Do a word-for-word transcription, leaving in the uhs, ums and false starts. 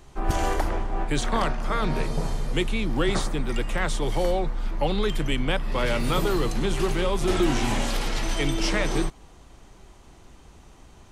His heart pounding, Mickey raced into the castle hall, only to be met by another of Mizrabel's illusions. Enchanted